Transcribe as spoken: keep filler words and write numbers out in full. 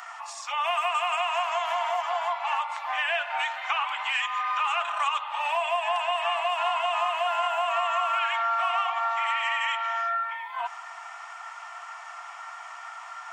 Самоцветных камней дорогой